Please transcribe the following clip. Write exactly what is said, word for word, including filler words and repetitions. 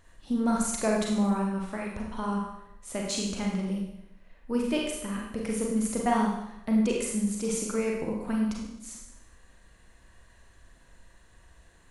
"He must go tomorrow, I'm afraid, Papa," said she tenderly. "We fixed that because of Mister Bell and Dixon's disagreeable acquaintance."